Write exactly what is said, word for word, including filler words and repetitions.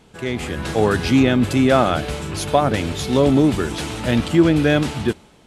or G M T I, spotting slow movers and cueing them